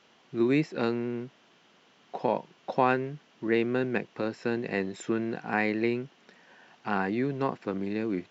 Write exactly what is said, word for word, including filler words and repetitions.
Louis Ng Kok Kwang Ronald MacPherson and Soon Ai Ling are you not familiar with